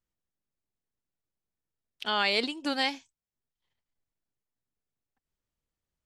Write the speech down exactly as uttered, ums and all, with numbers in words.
Ah, é lindo, né?